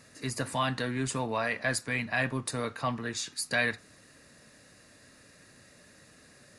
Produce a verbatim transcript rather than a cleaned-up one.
is defined the usual way as being able to accomplish stated